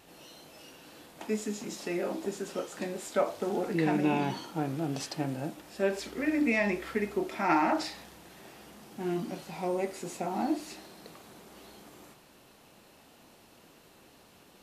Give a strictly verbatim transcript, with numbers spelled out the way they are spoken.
This is your seal. This is what's going to stop the water yeah, coming no, in. I understand that. So it's really the only critical part um, of the whole exercise.